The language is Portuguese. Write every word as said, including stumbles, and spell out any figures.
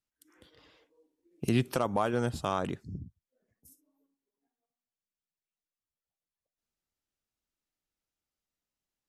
Ele trabalha nessa área.